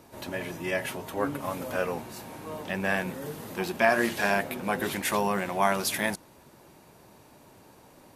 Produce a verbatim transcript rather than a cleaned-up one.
to measure the actual torque on the pedal. And then there's a battery pack, a microcontroller, and a wireless transmitter.